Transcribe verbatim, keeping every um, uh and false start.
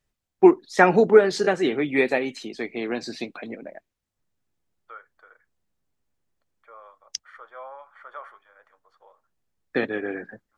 不相互不认识，但是也会约在一起，所以可以认识新朋友那样。对对，这社交社交属性还挺不错的。对对对对对。